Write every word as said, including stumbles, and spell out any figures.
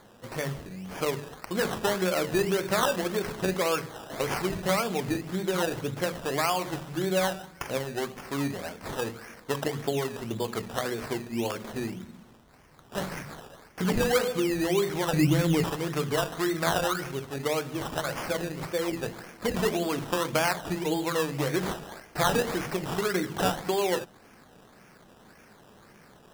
attention. So we're going to spend a, a good bit of time. We'll just take our, our sweet time. We'll get through that as the text allows us to do that, and we'll work through that. So looking forward to the book of Titus. Hope you are too. To begin with, we always want to begin with some introductory matters with regard to just kind of setting the stage that things that we'll refer back to over and over again. This, Titus is considered a pastoral